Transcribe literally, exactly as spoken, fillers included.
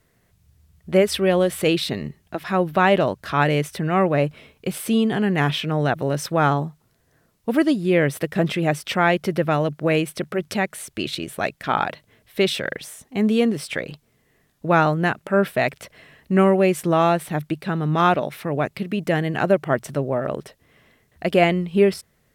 This realization of how vital cod is to Norway is seen on a national level as well. Over the years, the country has tried to develop ways to protect species like cod, fishers, and the industry. While not perfect, Norway's laws have become a model for what could be done in other parts of the world. Again, here's